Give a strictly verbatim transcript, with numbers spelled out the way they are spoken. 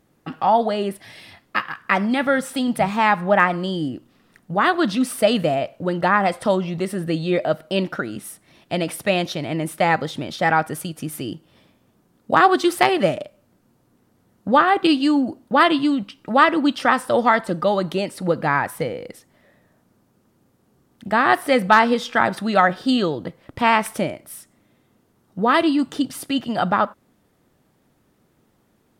I'm always, I, I never seem to have what I need. Why would you say that when God has told you this is the year of increase and expansion and establishment? Shout out to C T C. Why would you say that? Why do you, why do you, why do we try so hard to go against what God says? God says by his stripes we are healed, past tense. Why do you keep speaking about